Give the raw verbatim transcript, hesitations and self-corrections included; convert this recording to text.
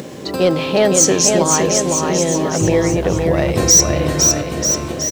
enhances life in a myriad of ways.